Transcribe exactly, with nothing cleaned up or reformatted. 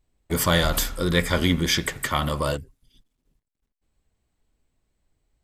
gefeiert, also der karibische Karneval.